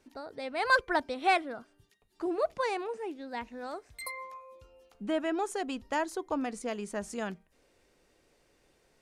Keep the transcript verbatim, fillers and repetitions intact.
Debemos protegerlos. ¿Cómo podemos ayudarlos? Debemos evitar su comercialización.